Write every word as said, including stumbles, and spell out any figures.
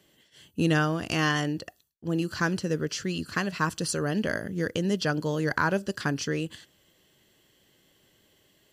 you know, and when you come to the retreat, you kind of have to surrender. You're in the jungle, you're out of the country.